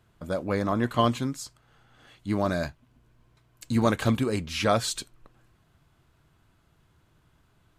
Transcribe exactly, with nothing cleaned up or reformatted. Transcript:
have that weighing on your conscience. You want to you want to come to a just